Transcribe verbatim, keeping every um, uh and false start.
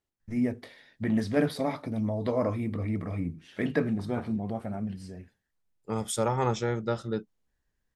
ديت. بالنسبه لي بصراحه كان الموضوع رهيب رهيب رهيب. انت بالنسبه لك الموضوع كان عامل ازاي؟ آه، بصراحة أنا شايف دخلت